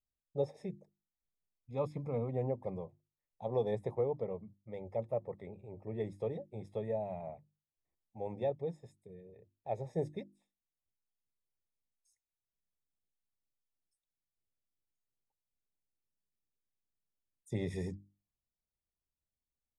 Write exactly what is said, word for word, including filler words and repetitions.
No sé si yo siempre me veo ñoño cuando hablo de este juego, pero me encanta porque in- incluye historia, historia mundial, pues, este, Assassin's Creed. Sí, sí, sí.